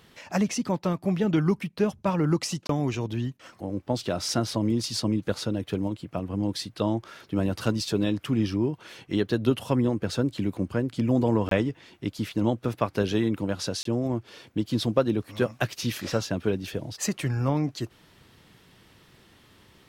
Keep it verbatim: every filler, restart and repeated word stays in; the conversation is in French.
Alexis Quentin, combien de locuteurs parlent l'occitan aujourd'hui ? On pense qu'il y a cinq cent mille, six cent mille personnes actuellement qui parlent vraiment occitan d'une manière traditionnelle tous les jours. Et il y a peut-être deux à trois millions de personnes qui le comprennent, qui l'ont dans l'oreille et qui finalement peuvent partager une conversation, mais qui ne sont pas des locuteurs actifs. Et ça, c'est un peu la différence. C'est une langue qui est